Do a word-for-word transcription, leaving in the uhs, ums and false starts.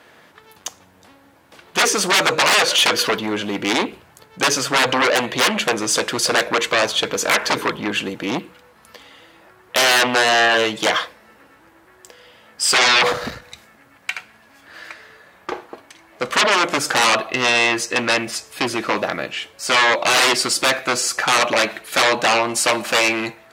This is where the bias chips would usually be. This is where dual N P N transistor to select which bias chip is active would usually be. And uh, yeah. So the problem with this card is immense physical damage. So I suspect this card like fell down something